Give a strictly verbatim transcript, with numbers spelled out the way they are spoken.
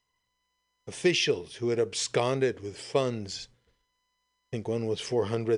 officials who had absconded with funds. I think one was four hundred